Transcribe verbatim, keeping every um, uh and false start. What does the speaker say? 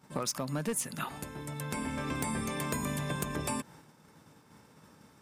Polską medycyną.